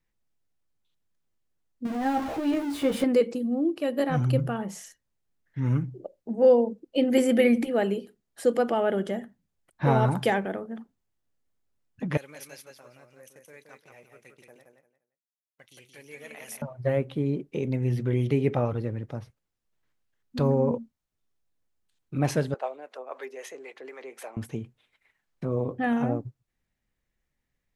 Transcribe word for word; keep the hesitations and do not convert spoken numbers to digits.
मैं आपको ये सजेशन देती हूँ कि अगर आपके हम्म। पास हम्म। वो इनविजिबिलिटी वाली सुपर पावर हो जाए तो आप हाँ। क्या करोगे? घर में सच बताओ ना, तो वैसे तो ये काफी हाइपोथेटिकल है। बट लिटरली अगर ऐसा हो जाए कि इनविजिबिलिटी की पावर हो जाए मेरे पास, तो हम्म। मैं सच बताऊं ना, तो अभी जैसे लिटरली मेरी एग्जाम्स थी, तो हाँ।